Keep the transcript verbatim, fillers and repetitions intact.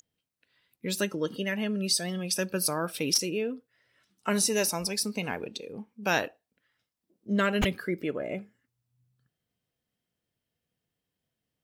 You're just like looking at him and he suddenly makes that bizarre face at you. Honestly, that sounds like something I would do, but not in a creepy way.